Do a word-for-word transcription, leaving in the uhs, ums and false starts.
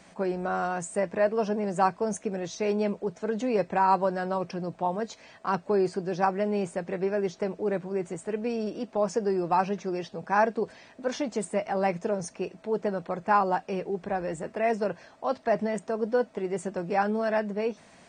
kojima se predloženim zakonskim rešenjem utvrđuje pravo na novčanu pomoć, a koji su državljani sa prebivalištem u Republici Srbiji i posjeduju važeću ličnu kartu, vršit će se elektronski putem portala e-uprave za Trezor od petnaestog do tridesetog januara dve hiljade